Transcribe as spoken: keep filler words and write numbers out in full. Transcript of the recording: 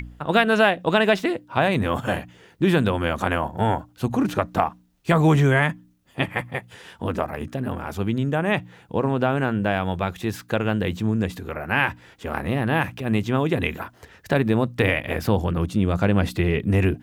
お金なさい、お金貸して。早いねおい。どうしたんだおめえは金を。うん、そっくり使った。ひゃくごじゅうえん驚いたねお前、遊び人だね。俺もダメなんだよ、もう博打すっからかんだ一文な人からな。しょうがねえやな、今日は寝ちまおうじゃねえか。二人でもって、えー、双方のうちに別れまして寝る。